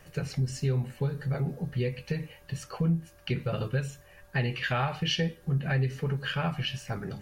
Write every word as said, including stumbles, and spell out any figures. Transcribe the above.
Das Museum Folkwang Objekte des Kunstgewerbes eine graphische und eine fotografische Sammlung.